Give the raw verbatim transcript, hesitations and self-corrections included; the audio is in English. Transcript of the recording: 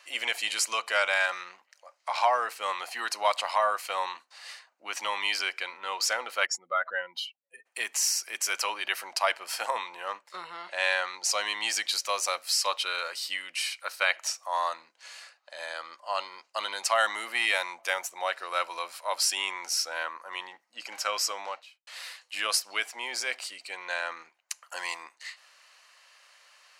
even if you just look at um, a horror film, if you were to watch a horror film with no music and no sound effects in the background, it's it's a totally different type of film, you know. Mm-hmm. Um, so I mean, music just does have such a, a huge effect on um on on an entire movie and down to the micro level of of scenes. Um, I mean, you, you can tell so much just with music. You can, um, I mean.